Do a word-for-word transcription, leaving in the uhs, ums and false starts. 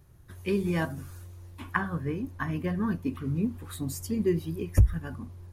Eliab Harvey a également été connu pour son style de vie extravagant.